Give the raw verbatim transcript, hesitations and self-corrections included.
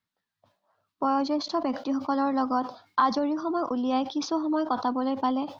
বয়োজ্যেষ্ঠ ব্যক্তিসকলৰ লগত আজৰি সময় উলিয়াই কিছু সময় কটাবলৈ পালে